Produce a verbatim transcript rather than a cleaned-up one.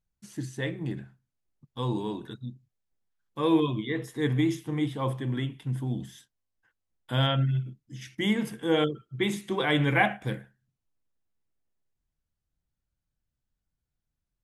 Der Sänger. Oh, oh, das, oh, oh, jetzt erwischst du mich auf dem linken Fuß. Ähm, spielst, äh, bist du ein Rapper?